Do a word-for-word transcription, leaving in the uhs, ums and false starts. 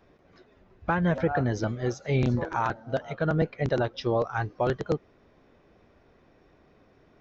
Pan-Africanism is aimed at the economic, intellectual and political